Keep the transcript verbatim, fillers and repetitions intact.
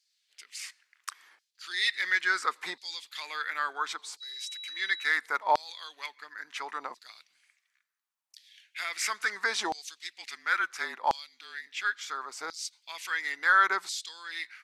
Create images of people of color in our worship space to communicate that all are welcome and children of God. Have something visual for people to meditate on during church services, offering a narrative, story,